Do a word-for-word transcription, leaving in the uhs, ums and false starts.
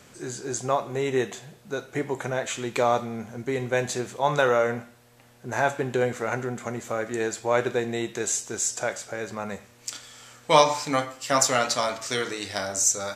is, is not needed, that people can actually garden and be inventive on their own and have been doing for one hundred twenty-five years, why do they need this, this taxpayers' money? Well, you know, Councillor Anton clearly has uh,